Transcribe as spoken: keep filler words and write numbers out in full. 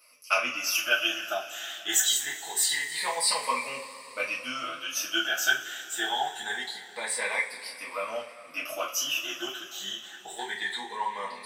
avec des super résultats. Et ce qui se les, ce qui les différencie en fin de compte bah, des deux, de ces deux personnes, c'est vraiment qu'il y en avait qui passaient à l'acte, qui étaient vraiment des proactifs, et d'autres qui remettaient tout au lendemain. Donc,